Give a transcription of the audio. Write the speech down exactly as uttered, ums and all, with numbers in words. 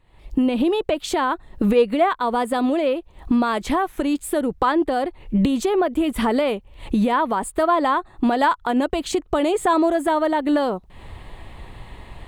नेहमीपेक्षा वेगळ्या आवाजामुळे माझ्या फ्रीजचं रूपांतर डी.जे.मध्ये झालंय या वास्तवाला मला अनपेक्षितपणे सामोरं जावं लागलं.